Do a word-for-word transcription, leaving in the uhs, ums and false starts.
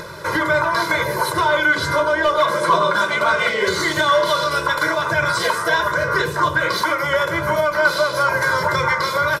夢の海スタイル人の世のこの波間に皆を踊らせ狂わせるシステムディスコテーションの闇ぶわなささるけどかけかが